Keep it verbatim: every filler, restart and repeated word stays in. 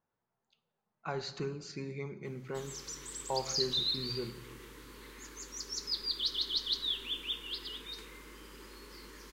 I still see him in front of his easel.